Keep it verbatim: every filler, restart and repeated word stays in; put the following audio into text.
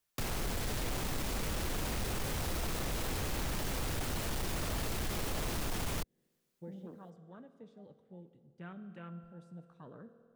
where she calls one official a, quote, dumb, dumb person of color,